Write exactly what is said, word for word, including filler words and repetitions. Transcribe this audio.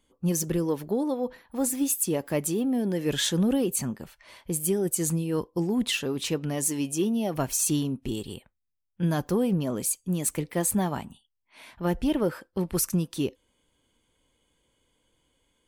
Не взбрело в голову возвести Академию на вершину рейтингов, сделать из нее лучшее учебное заведение во всей империи. На то имелось несколько оснований. Во-первых, выпускники